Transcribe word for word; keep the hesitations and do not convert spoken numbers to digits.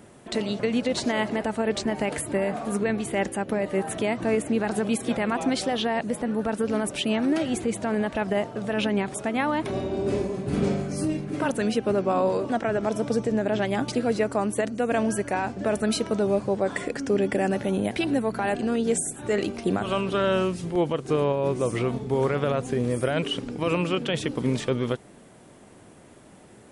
Czyli liryczne, metaforyczne teksty z głębi serca, poetyckie. To jest mi bardzo bliski temat. Myślę, że występ był bardzo dla nas przyjemny i z tej strony naprawdę wrażenia wspaniałe. Bardzo mi się podobał, naprawdę bardzo pozytywne wrażenia. Jeśli chodzi o koncert, dobra muzyka. Bardzo mi się podobał chłopak, który gra na pianinie. Piękne wokale, no i jest styl i klimat. Uważam, że było bardzo dobrze, było rewelacyjnie wręcz. Uważam, że częściej powinno się odbywać.